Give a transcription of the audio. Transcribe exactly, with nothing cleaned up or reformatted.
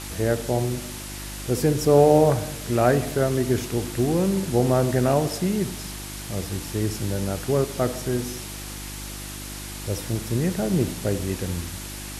herkommt. Das sind so gleichförmige Strukturen, wo man genau sieht, also ich sehe es in der Naturpraxis, das funktioniert halt nicht bei jedem.